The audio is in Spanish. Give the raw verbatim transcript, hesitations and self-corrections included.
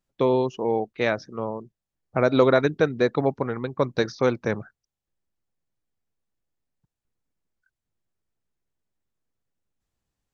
datos o qué hace? No, para lograr entender cómo ponerme en contexto del tema.